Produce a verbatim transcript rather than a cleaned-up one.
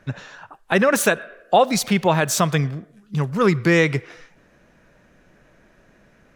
I noticed that all these people had something, you know, really big